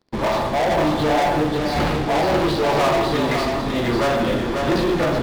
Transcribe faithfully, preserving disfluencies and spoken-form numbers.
all rejected, all of yourself opportunities in your revenue. This becomes